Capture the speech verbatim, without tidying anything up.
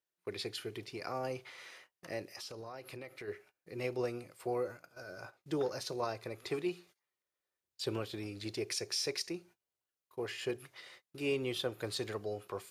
forty-six fifty Ti, and S L I connector, enabling for uh, dual S L I connectivity, similar to the G T X six sixty. Of course, should gain you some considerable performance.